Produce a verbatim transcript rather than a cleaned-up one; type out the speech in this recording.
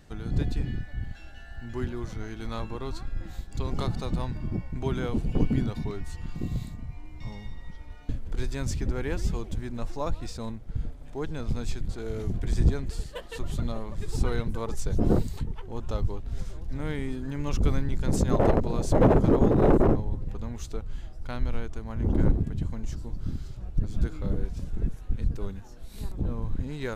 Вот эти были уже, или наоборот, то он как-то там более в глуби находится. Президентский дворец, вот видно флаг, если он поднят, значит президент, собственно, в своем дворце. Вот так вот. Ну и немножко на Nikon снял, там была смена караула, ну, потому что камера эта маленькая потихонечку вздыхает и тонет. Ну, и я